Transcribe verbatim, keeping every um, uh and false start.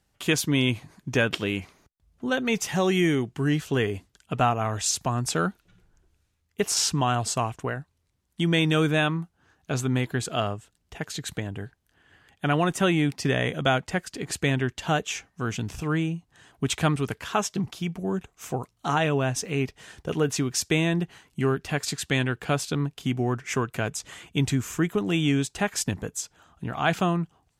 Kiss me deadly. Let me tell you briefly about our sponsor. It's Smile Software. You may know them as the makers of TextExpander. And I want to tell you today about TextExpander Touch version three, which comes with a custom keyboard for i O S eight that lets you expand your TextExpander custom keyboard shortcuts into frequently used text snippets on your iPhone